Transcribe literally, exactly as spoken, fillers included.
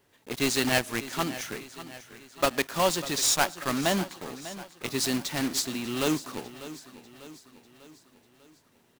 It is in every country, but because it is sacramental, it is intensely local.